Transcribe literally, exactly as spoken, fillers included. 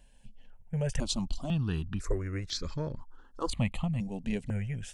We must have some plan laid before we reach the hall, else my coming will be of no use.